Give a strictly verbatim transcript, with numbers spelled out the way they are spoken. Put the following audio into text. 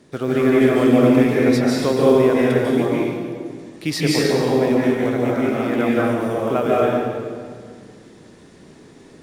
Rodríguez de Molina, que gracias todo el día que tengo aquí, quise por todo medio que para mí era una clave.